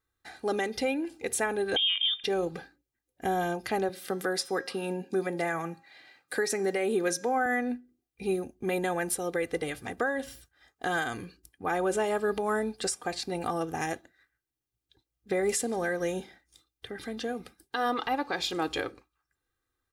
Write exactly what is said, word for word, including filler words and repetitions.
lamenting. It sounded like Job, uh, kind of from verse fourteen, moving down. Cursing the day he was born. He may no one celebrate the day of my birth. Um, why was I ever born? Just questioning all of that. Very similarly to our friend Job. Um, I have a question about Job.